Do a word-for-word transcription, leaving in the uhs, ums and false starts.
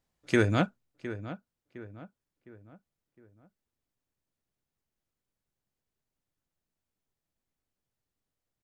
Killer, não é? Killer, não é? Killer, não é? Killer, não é? Killer, não é?